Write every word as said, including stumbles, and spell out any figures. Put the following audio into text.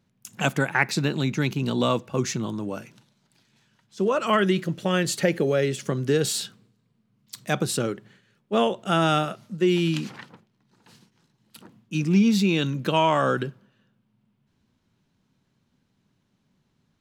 after accidentally drinking a love potion on the way. So what are the compliance takeaways from this episode? Well, uh, the Elysian Guard